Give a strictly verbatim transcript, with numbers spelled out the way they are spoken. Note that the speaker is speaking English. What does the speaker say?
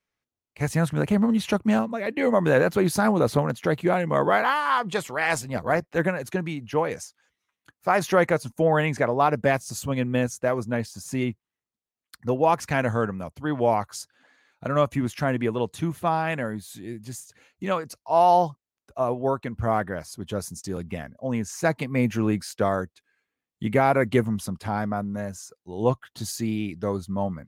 Castellanos can be like, hey, remember when you struck me out? I'm like, I do remember that. That's why you signed with us. So I won't strike you out anymore, right? Ah, I'm just razzing you, right? They're gonna, it's gonna be joyous. Five strikeouts in four innings, got a lot of bats to swing and miss. That was nice to see. The walks kind of hurt him though. Three walks. I don't know if he was trying to be a little too fine or he's just, you know, it's all a work in progress with Justin Steele again. Only his second major league start. You got to give him some time on this. Look to see those moments.